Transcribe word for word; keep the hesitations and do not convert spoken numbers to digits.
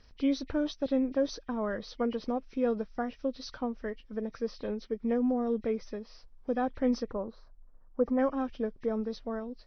Do you suppose that in those hours one does not feel the frightful discomfort of an existence with no moral basis, without principles, with no outlook beyond this world?